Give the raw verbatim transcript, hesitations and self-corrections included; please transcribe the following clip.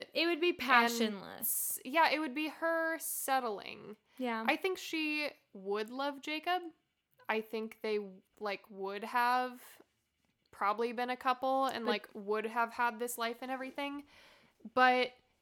It would be passionless. And, yeah, it would be her settling. Yeah. I think she would love Jacob. I think they, like, would have probably been a couple and, but, like, would have had this life and everything. But